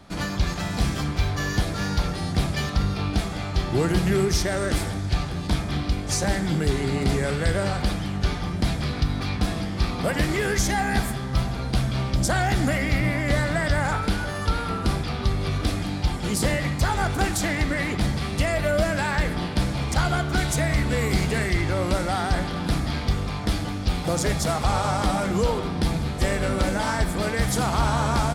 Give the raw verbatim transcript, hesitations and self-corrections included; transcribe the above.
Wouldn't you, Sheriff, send me a letter? Wouldn't you, Sheriff, send me a letter? He said, come up and see me, dead or alive. Come up and see me, dead or alive. Cause it's a hard road, dead or alive, but it's a hard